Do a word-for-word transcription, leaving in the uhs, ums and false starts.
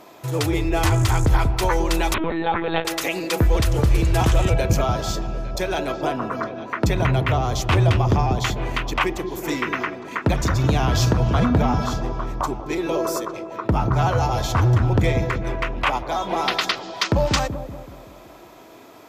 So we not a go, not go, like thing the photo in a tell her the trash, tell her no bando, tell her no gosh, tell her my harsh, she pretty to feel, got it in yash, oh my gosh, to pillows, bagalash, to muge, bagamatch, oh my.